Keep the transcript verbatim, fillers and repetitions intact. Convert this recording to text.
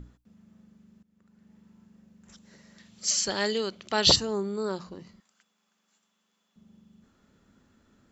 салют пошел на хуй